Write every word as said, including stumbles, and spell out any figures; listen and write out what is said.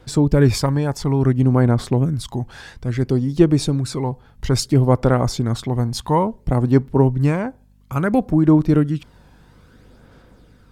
jsou tady sami a celou rodinu mají na Slovensku. Takže to dítě by se muselo přestěhovat teda asi na Slovensko, pravděpodobně, anebo půjdou ty rodiče